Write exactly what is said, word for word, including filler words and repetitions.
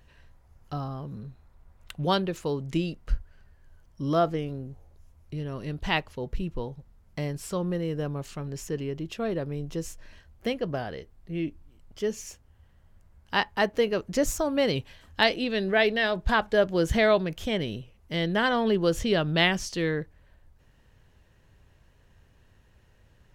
um, wonderful, deep, loving, you know, impactful people. And so many of them are from the city of Detroit. I mean, just think about it. You just, I, I think of just so many. I even right now popped up was Harold McKinney. And not only was he a master